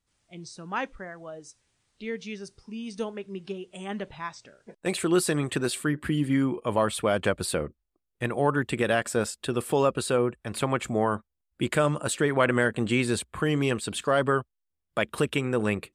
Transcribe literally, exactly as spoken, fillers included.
And so my prayer was, dear Jesus, please don't make me gay and a pastor. Thanks for listening to this free preview of our Swag episode. In order to get access to the full episode and so much more, become a Straight White American Jesus premium subscriber by clicking the link